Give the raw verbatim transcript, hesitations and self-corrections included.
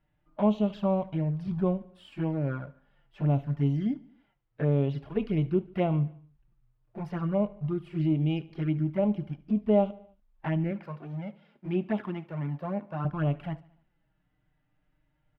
en cherchant et en diguant sur, euh, sur la fantaisie, euh, j'ai trouvé qu'il y avait d'autres termes concernant d'autres sujets, mais qu'il y avait des termes qui étaient hyper annexes, entre guillemets, mais hyper connectés en même temps par rapport à la créativité.